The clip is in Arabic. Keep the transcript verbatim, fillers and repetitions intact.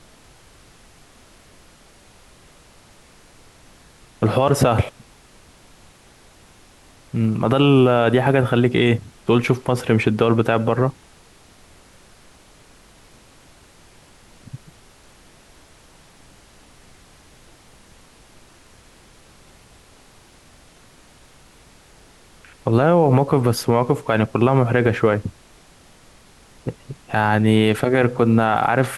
الحوار سهل. مم، ما ده ال- دي حاجة تخليك ايه تقول شوف مصر مش الدول بتاعت بره. والله هو موقف، بس مواقف يعني كلها محرجة شوية. يعني فاكر كنا عارف